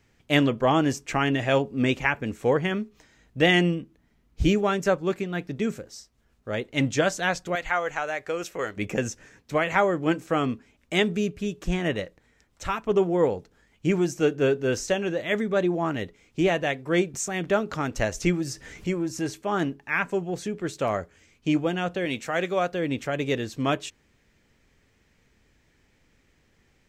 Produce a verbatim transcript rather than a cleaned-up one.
and LeBron is trying to help make happen for him, then he winds up looking like the doofus, right? And just ask Dwight Howard how that goes for him, because Dwight Howard went from M V P candidate, top of the world. He was the, the, the center that everybody wanted. He had that great slam dunk contest. He was he was this fun, affable superstar. He went out there and he tried to go out there and he tried to get as much